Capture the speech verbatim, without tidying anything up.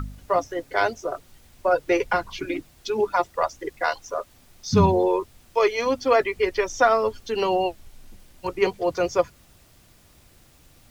prostate cancer, but they actually do have prostate cancer. So mm-hmm. for you to educate yourself, to know the importance of